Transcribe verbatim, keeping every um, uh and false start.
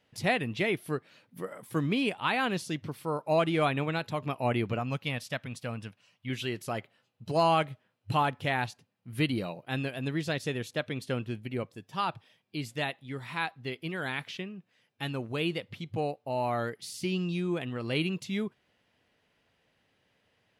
Ted and Jay, for, for for me, I honestly prefer audio. I know we're not talking about audio, but I'm looking at stepping stones of usually it's like blog, podcast, video. And the and the reason I say they're stepping stones with video up at the top is that you're ha- the interaction and the way that people are seeing you and relating to you.